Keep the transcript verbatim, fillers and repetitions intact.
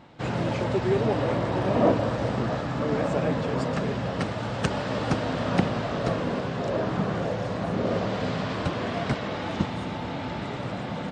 Shot of the other one. Oh, that's an H S T.